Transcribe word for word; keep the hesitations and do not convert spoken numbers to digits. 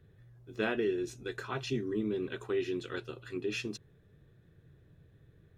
That is, the Cauchy-Riemann equations are the conditions